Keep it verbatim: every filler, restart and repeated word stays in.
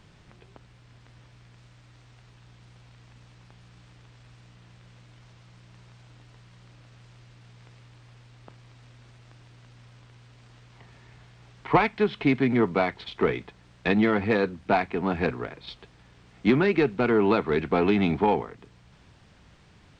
Practice keeping your back straight and your head back in the headrest. You may get better leverage by leaning forward.